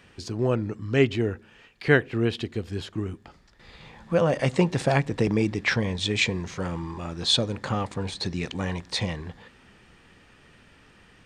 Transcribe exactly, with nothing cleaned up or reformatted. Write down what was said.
is the one major characteristic of this group? Well, I, I think the fact that they made the transition from uh, the Southern Conference to the Atlantic ten